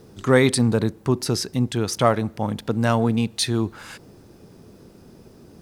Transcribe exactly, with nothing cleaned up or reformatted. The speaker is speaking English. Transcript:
Great in that it puts us into a starting point, but now we need to